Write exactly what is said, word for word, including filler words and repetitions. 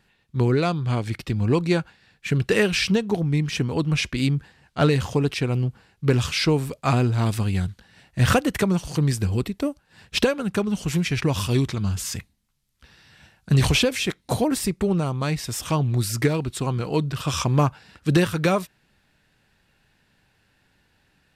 מעולם הוויקטימולוגיה, שמתאר שני גורמים שמאוד משפיעים על היכולת שלנו בלחשוב על העבריין. אחד, עד כמה אנחנו יכולים להזדהות איתו, שתיים, עד כמה אנחנו חושבים שיש לו אחריות למעשה. אני חושב שכל סיפור נעמה יששכר מוסגר בצורה מאוד חכמה, ודרך אגב,